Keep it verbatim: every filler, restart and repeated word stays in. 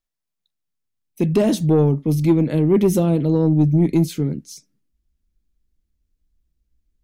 The dashboard was given a redesign along with new instruments.